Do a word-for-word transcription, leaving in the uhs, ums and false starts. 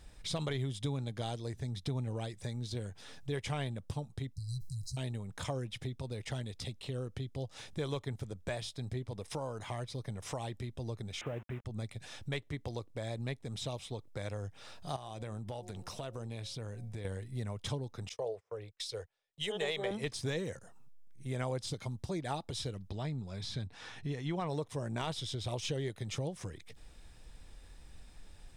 somebody who's doing the godly things, doing the right things. They're they're trying to pump people, they're trying to encourage people, they're trying to take care of people. They're looking for the best in people, the forward hearts, looking to fry people, looking to shred people, make make people look bad, make themselves look better. Uh, they're involved in cleverness, or they're, you know, total control freaks, or you name it, it's there. You know, it's the complete opposite of blameless. And yeah, you want to look for a narcissist, I'll show you a control freak.